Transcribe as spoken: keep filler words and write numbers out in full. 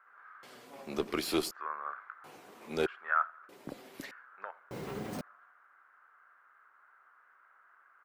да присъства на днешния. Но